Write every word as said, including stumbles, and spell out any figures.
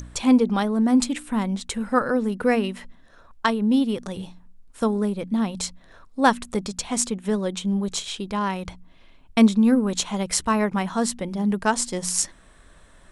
tended my lamented friend to her early grave, I immediately, though late at night, left the detested village in which she died, and near which had expired my husband and Augustus.